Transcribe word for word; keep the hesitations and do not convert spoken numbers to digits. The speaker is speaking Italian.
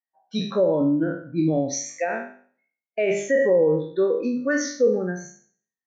Tikhon di Mosca, è sepolto in questo monastero.